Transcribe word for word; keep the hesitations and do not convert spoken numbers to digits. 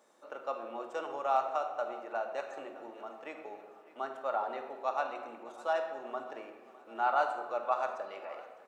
पत्र का विमोचन हो रहा था, तभी जिलाध्यक्ष ने पूर्व मंत्री को मंच पर आने को कहा, लेकिन गुस्साए पूर्व मंत्री नाराज होकर बाहर चले गए।